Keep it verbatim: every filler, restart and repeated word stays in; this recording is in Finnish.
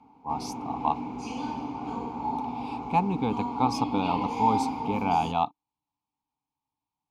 vastaava. Kännyköitä kassapelajalta pois kerää ja